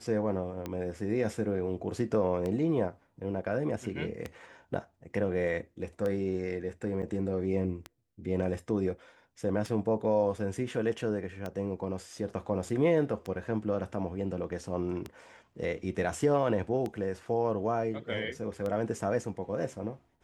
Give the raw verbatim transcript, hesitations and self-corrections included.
Entonces, bueno, me decidí a hacer un cursito en línea en una academia, así Ujú. que nada, creo que le estoy, le estoy metiendo bien, bien al estudio. Se me hace un poco sencillo el hecho de que yo ya tengo cono- ciertos conocimientos. Por ejemplo, ahora estamos viendo lo que son eh, iteraciones, bucles, for, while. Ok. eh, se- seguramente sabes un poco de eso, ¿no?